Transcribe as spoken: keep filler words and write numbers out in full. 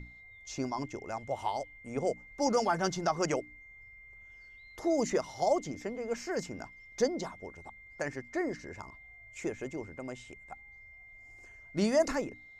亲王酒量不好，以后不准晚上请他喝酒。吐血好几声这个事情呢，真假不知道，但是正史上啊，确实就是这么写的。李渊他也